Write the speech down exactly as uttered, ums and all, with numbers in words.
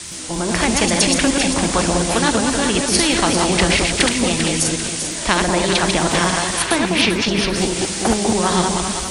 我们看见的青春面孔不同，弗拉文科里最好的舞者是中年女子，她们的一场表达愤世嫉俗，孤傲。